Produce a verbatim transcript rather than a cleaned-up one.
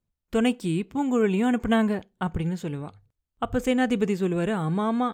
துணைக்கு பூங்குழலியும் அனுப்புனாங்க அப்படின்னு சொல்லுவா. அப்போ சேனாதிபதி சொல்லுவார், ஆமாம் ஆமாம்,